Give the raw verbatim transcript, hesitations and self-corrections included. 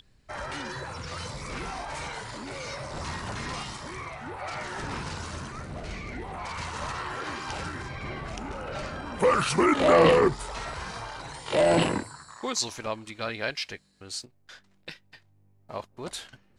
Verschwindet! Cool, so viel haben die gar nicht einstecken müssen. Auch gut.